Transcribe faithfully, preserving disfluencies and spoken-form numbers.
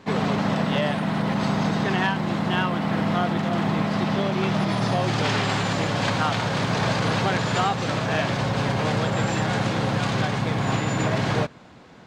Yeah. What's going to happen is now it's going to probably go into the stability into the exposure of the top. We're going to stop it up there. Well, what they're going to have to do is now try to get it on in there.